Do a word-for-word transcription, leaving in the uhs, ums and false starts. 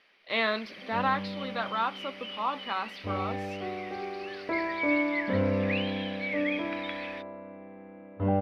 And that actually, that wraps up the podcast for us.